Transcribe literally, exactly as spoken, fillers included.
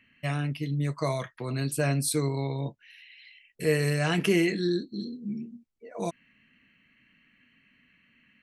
anche il mio corpo, nel senso eh, anche l, l,